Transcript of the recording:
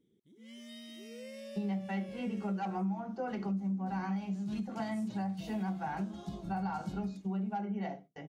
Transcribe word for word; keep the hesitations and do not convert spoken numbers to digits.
In effetti ricordava molto le contemporanee Citroën Traction Avant, tra l'altro sue rivali dirette.